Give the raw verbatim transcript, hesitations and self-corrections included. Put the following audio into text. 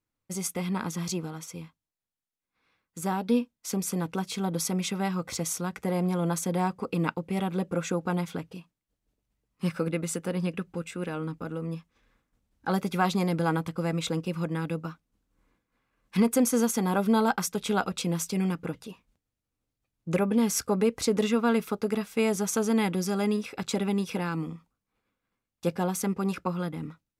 mezi stehna a zahřívala si je. Zády jsem se natlačila do semišového křesla, které mělo na sedáku i na opěradle prošoupané fleky. Jako kdyby se tady někdo počůral, napadlo mě. Ale teď vážně nebyla na takové myšlenky vhodná doba. Hned jsem se zase narovnala a stočila oči na stěnu naproti. Drobné skoby přidržovaly fotografie zasazené do zelených a červených rámů. Těkala jsem po nich pohledem.